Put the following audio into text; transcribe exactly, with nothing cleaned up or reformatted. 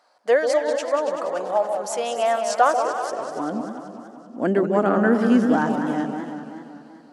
There's old Jerome going home from seeing Anne Stockard, says one. Wonder what on earth he's laughing at.